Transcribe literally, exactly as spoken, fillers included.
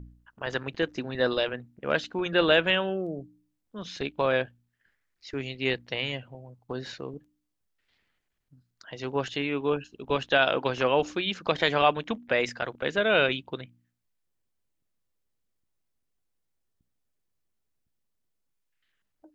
Mas é muito antigo o Windows Eleven. Eu acho que o Windows Eleven é o... Não sei qual é. Se hoje em dia tem alguma coisa sobre. Mas eu gostei, eu gosto, eu gosto, da- eu gosto de jogar o FIFA, gosto de jogar muito o PES, cara. O PES era ícone.